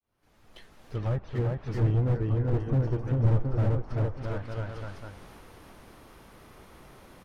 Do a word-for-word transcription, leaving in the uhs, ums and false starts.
The light here is a unit of time.